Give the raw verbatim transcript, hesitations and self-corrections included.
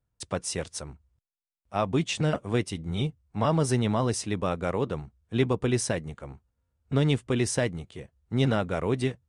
под сердцем. Обычно в эти дни мама занималась либо огородом, либо палисадником, но ни в палисаднике, ни на огороде